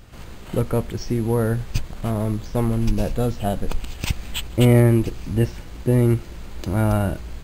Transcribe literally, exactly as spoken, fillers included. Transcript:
look up to see where um, someone that does have it. And this thing, uh,